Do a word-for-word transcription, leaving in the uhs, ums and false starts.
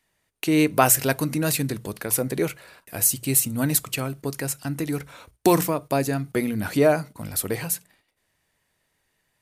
que va a ser la continuación del podcast anterior. Así que si no han escuchado el podcast anterior, porfa, vayan, péguenle una ojeada con las orejas.